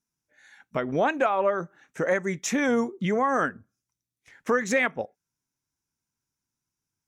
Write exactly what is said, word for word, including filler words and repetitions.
by one dollar for every two you earn. For example,